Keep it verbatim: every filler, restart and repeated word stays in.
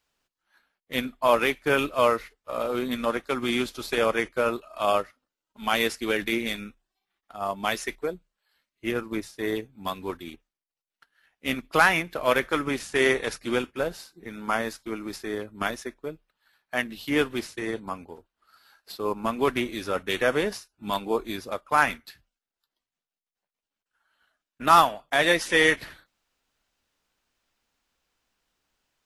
In Oracle, or uh, in Oracle we used to say Oracle or MySQLD in uh, MySQL. Here we say MongoDB. In client Oracle we say S Q L plus, in MySQL we say MySQL, and here we say Mongo. So MongoDB is our database, Mongo is our client. Now, as I said,